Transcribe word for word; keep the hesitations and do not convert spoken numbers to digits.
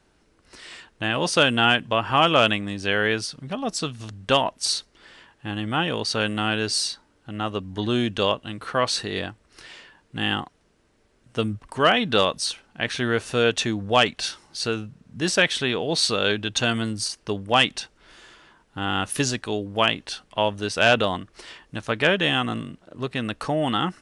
Now also note, by highlighting these areas, we've got lots of dots, and you may also notice another blue dot and cross here. Now the grey dots actually refer to weight, so this actually also determines the weight, uh, physical weight of this add-on. And if I go down and look in the corner,